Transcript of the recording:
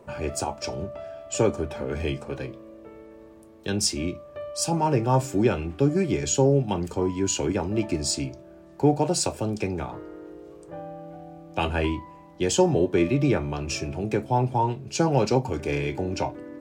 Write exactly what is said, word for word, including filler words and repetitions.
係雜種，所以佢唾棄佢哋。因此，撒瑪利亞婦人對於耶穌問佢要水飲呢件事，佢會覺得十分驚訝。但係耶穌冇被呢啲人民傳統嘅框框障礙咗佢嘅工作，